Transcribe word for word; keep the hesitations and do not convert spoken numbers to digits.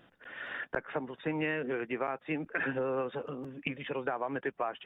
tak samozřejmě diváci, i když rozdáváme ty pláště,